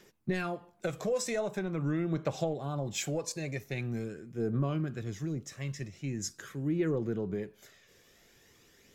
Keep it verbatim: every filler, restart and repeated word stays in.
Now, of course, the elephant in the room with the whole Arnold Schwarzenegger thing, the, the moment that has really tainted his career a little bit,